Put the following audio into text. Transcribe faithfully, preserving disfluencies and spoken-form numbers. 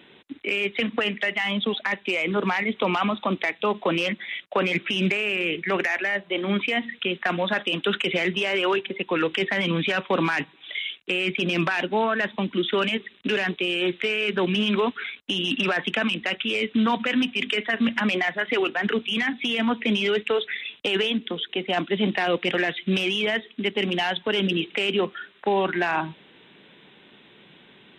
eh, se encuentra ya en sus actividades normales. Tomamos contacto con él con el fin de lograr las denuncias, que estamos atentos que sea el día de hoy que se coloque esa denuncia formal. Eh, sin embargo, las conclusiones durante este domingo y, y básicamente aquí es no permitir que estas amenazas se vuelvan rutina. Sí hemos tenido estos eventos que se han presentado, pero las medidas determinadas por el Ministerio, por la